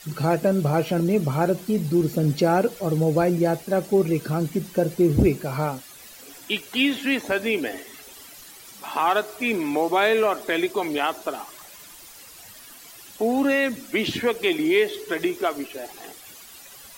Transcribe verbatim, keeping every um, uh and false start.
उद्घाटन भाषण में भारत की दूरसंचार और मोबाइल यात्रा को रेखांकित करते हुए कहा, इक्कीसवीं सदी में भारत की मोबाइल और टेलीकॉम यात्रा पूरे विश्व के लिए स्टडी का विषय है।